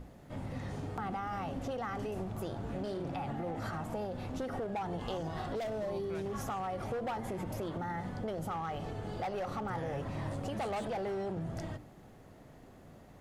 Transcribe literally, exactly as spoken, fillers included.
มาได้ที่ร้านลินจิบีนแอนด์บลูคาเฟ่ที่คูบอนเองเลยซอยคูบอนสี่สิบสี่มาหนึ่งซอยแล้วเลี้ยวเข้ามาเลยที่จอดรถอย่าลืม